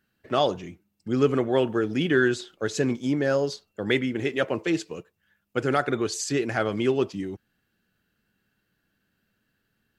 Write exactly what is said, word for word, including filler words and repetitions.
technology. We live in a world where leaders are sending emails or maybe even hitting you up on Facebook, but they're not going to go sit and have a meal with you.